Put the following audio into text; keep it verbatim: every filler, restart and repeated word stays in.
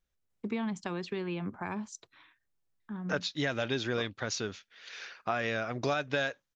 to be honest, I was really impressed. Um, That's yeah, that is really impressive. I uh, I'm glad that